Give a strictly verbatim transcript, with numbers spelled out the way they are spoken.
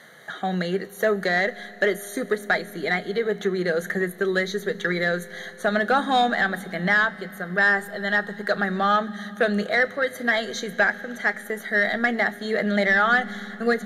homemade. It's so good, but it's super spicy, and I eat it with Doritos because it's delicious with Doritos. So I'm gonna go home and I'm gonna take a nap, get some rest, and then I have to pick up my mom from the airport tonight. She's back from Texas, her and my nephew, and later on I'm going to